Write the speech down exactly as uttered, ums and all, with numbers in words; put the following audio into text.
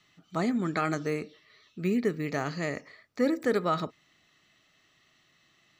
பயம் உண்டானது. வீடு வீடாக தெரு தெருவாக